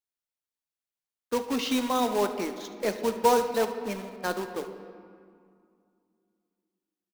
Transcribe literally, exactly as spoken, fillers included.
Tokushima What Ifs, a football club in Naruto.